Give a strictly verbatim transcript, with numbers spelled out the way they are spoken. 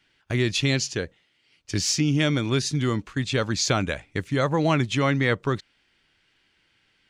I get a chance to, to see him and listen to him preach every Sunday. If you ever want to join me at Brooks,